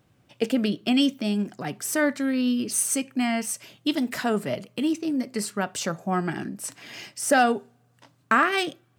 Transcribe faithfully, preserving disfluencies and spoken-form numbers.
It can be anything like surgery, sickness, even COVID, anything that disrupts your hormones. So I